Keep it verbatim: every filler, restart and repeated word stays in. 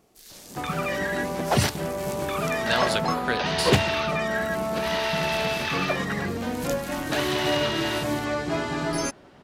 That was a crit.